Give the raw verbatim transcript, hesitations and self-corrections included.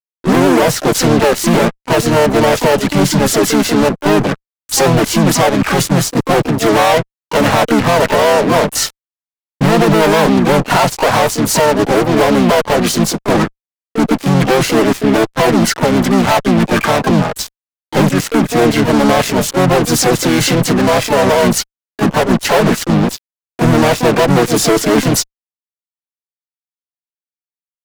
Louis Rasputin Garcia, president of the National Education Association, went berserk, saying that he was having Christmas the fourth of July and Happy Hanukkah all at once. Neither they alone went past the House and Senate with overwhelming bipartisan support, with the key negotiators from both parties claiming to be happy with their compromise. Andrew Scoop ranging from the National School Boards Association to the National Alliance for Public Charter Schools and the National Governors Association